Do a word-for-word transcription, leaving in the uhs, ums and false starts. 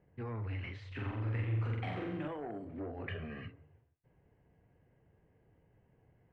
Your will is stronger than you could ever know, Warden.